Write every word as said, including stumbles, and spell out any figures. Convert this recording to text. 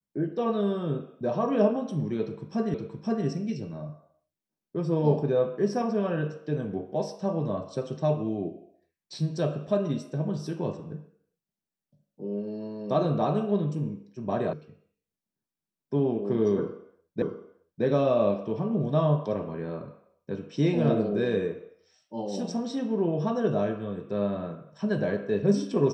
일단은 네 하루에 한 번쯤 우리가 더 급한 일이 더 급한 일이 생기잖아. 그래서 어. 그냥 일상생활 할 때는 뭐 버스 타거나 지하철 타고 진짜 급한 일이 있을 때 한 번씩 쓸 것 같은데? 나는 어. 나는 거는 좀 좀 말이 안 돼. 또 어 그래? 그 내 내가 또 항공운항학과란 말이야. 내가 좀 비행을 어. 하는데 어. 시속 삼십 으로 하늘을 날면 일단 하늘 날 때 현실적으로